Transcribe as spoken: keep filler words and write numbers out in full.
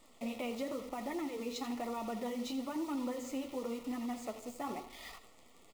sanitiser ઉત્પાદન અને વેચાણ કરવા બદલ જીવન મંગલસિંહ પુરોહિત નામના શખ્સ સામે